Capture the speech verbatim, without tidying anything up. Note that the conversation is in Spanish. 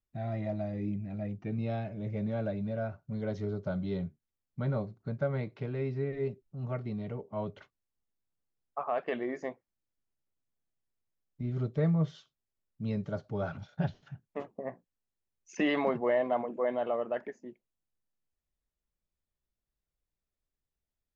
Ay, Aladdin, Aladdin tenía, el genio de Aladdin era muy gracioso también. Bueno, cuéntame, ¿qué le dice un jardinero a otro? Ajá, ¿qué le dice? Disfrutemos mientras podamos. Sí, muy buena, muy buena, la verdad que sí.